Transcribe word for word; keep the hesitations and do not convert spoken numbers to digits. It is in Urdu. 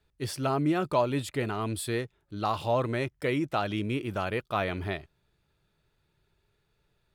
اسلامیہ کالج کے نام سے لاہور میں کئی تعلیمی ادارے قائم ہیں۔